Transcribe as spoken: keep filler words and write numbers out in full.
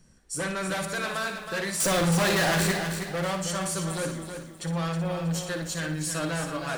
زندان رفتن من در این سالهای اخیر برام شانس بزرگی که معما و مشکل چندین ساله هم راحت